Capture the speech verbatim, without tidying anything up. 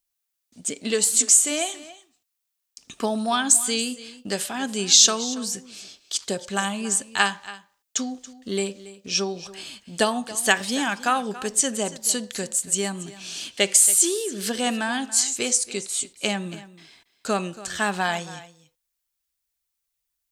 Le succès, pour moi, c'est de faire des choses qui te plaisent à tous les jours. Donc, ça revient encore aux petites habitudes quotidiennes. Fait que si vraiment tu fais ce que tu aimes, comme travail,